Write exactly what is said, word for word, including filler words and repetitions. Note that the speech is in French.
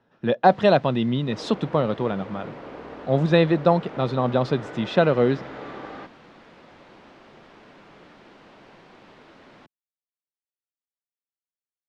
Le après la pandémie n'est surtout pas un retour à la normale. On vous invite donc dans une ambiance auditive chaleureuse